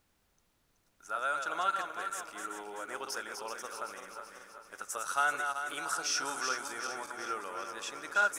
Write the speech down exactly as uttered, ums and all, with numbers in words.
זה הרעיון של המרקט פלייס, כאילו אני רוצה למכור לצרכנים, את הצרכן, אם חשוב לו אם זה יבוא מקביל או לא, אז יש אינדיקציה.